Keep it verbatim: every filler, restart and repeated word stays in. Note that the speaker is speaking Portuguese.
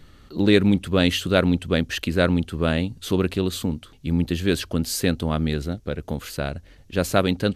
ler muito bem, estudar muito bem, pesquisar muito bem sobre aquele assunto. E muitas vezes, quando se sentam à mesa para conversar, já sabem tanto